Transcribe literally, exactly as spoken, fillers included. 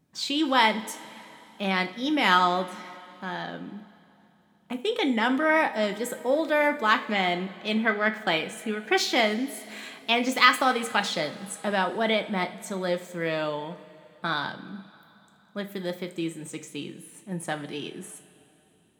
she went and emailed, um, I think, a number of just older Black men in her workplace who were Christians, and just asked all these questions about what it meant to live through, um, live through the fifties and sixties and seventies